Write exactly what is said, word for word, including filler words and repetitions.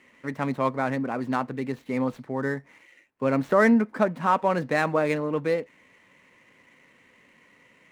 every time we talk about him, but I was not the biggest J M O supporter. But I'm starting to hop on his bandwagon a little bit.